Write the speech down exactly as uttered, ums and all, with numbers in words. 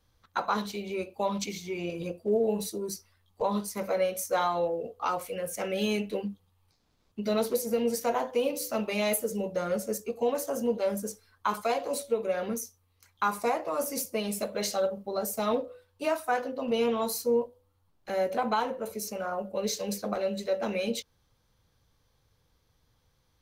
a partir de cortes de recursos, cortes referentes ao, ao financiamento. Então, nós precisamos estar atentos também a essas mudanças e como essas mudanças afetam os programas, afetam a assistência prestada à população e afetam também o nosso é, trabalho profissional, quando estamos trabalhando diretamente.